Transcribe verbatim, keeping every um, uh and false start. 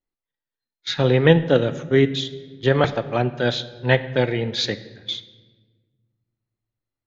S'alimenta de fruits, gemmes de plantes, nèctar i insectes.